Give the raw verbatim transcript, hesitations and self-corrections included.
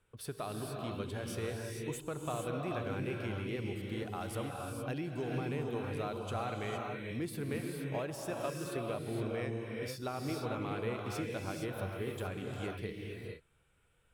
سے تعلق کی وجہ سے اس پر پابندی لگانے کے لیے مفتی اعظم علی گوما نے دو ہزار چار میں مصر میں اور اس سے قبل سنگاپور میں اسلامی علماء نے اسی طرح کے فتوے جاری کیے تھے۔